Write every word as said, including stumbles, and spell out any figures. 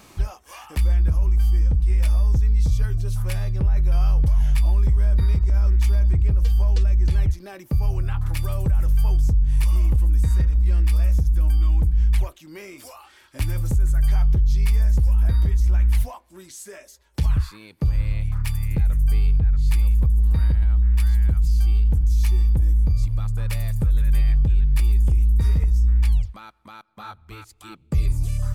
Up Evander Holyfield, get hoes in your shirt just for acting like a hoe. Only rap nigga out in traffic in a foe like it's nineteen ninety-four and I paroled out of Folsom. He ain't from the set if young glasses don't know him. Fuck you mean? And ever since I copped the G S, that bitch like fuck recess. She ain't playing, not a big. She don't fuck around. She with the shit, with the shit, nigga. She bounce that ass, tell a nigga get busy. Get busy. My my my bitch get busy.